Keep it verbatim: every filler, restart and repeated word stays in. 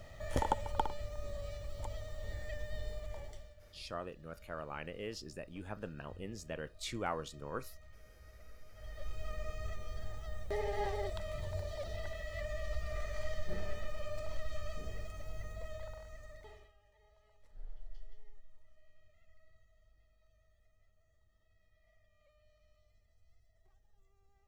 Charlotte, North Carolina is, is that you have the mountains that are two hours north.